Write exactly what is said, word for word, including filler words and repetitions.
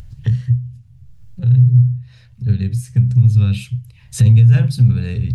Aynen. Öyle bir sıkıntımız var. Sen gezer misin böyle